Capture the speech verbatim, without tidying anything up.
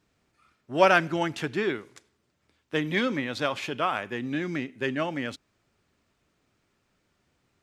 what I'm going to do. They knew me as El Shaddai. They knew me, they know me as